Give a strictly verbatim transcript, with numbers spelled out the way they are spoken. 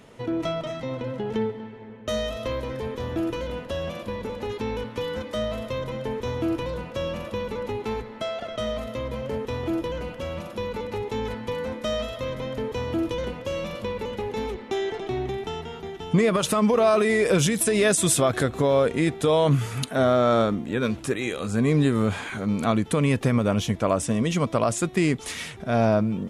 Nije baš tambura, ali žice jesu svakako i to uh, jedan trio zanimljiv, ali to nije tema današnjeg talasanja. Mi ćemo talasati uh,